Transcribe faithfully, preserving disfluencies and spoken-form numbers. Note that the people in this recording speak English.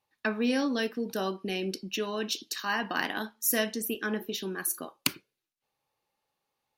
A real local dog named George Tirebiter served as the unofficial mascot.